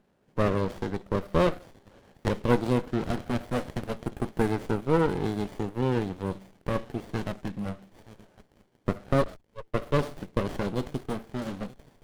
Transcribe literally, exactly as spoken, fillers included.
par chez les coiffeurs. Il y a par exemple un coiffeur qui va te couper les cheveux et les cheveux ils vont pas pousser rapidement. Par contre, par contre tu peux faire l'autre coiffure, il va